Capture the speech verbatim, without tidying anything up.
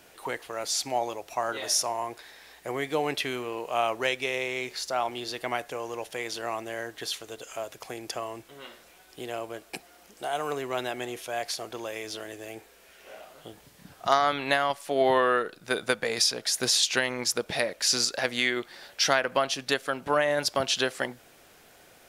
quick for a small little part yeah. of a song. And we go into uh, reggae style music. I might throw a little phaser on there just for the uh, the clean tone, mm-hmm. you know. But I don't really run that many effects, no delays or anything. Yeah. Um, now for the the basics, the strings, the picks. Is, have you tried a bunch of different brands, bunch of different